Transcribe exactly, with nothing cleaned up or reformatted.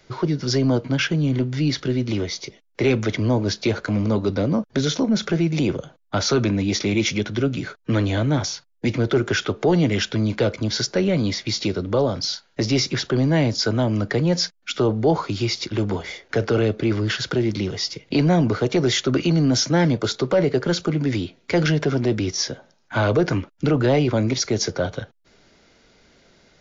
входит взаимоотношения любви и справедливости. Требовать много с тех, кому много дано, безусловно, справедливо, особенно если речь идет о других, но не о нас. Ведь мы только что поняли, что никак не в состоянии свести этот баланс. Здесь и вспоминается нам, наконец, что Бог есть любовь, которая превыше справедливости. И нам бы хотелось, чтобы именно с нами поступали как раз по любви. Как же этого добиться? А об этом другая евангельская цитата.